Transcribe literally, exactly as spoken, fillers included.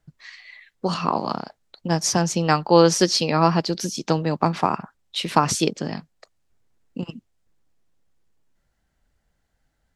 不好啊，那伤心难过的事情，然后他就自己都没有办法去发泄，这样。嗯